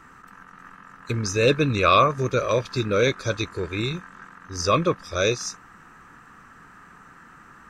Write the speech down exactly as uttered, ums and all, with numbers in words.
Im selben Jahr wurde auch die neue Kategorie "Sonderpreis"